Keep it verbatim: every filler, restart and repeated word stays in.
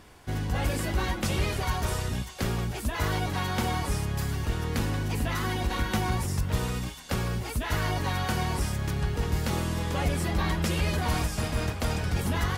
But it's about Jesus. It's not about us. It's not about us. It's not about us. But it's about Jesus. It's not.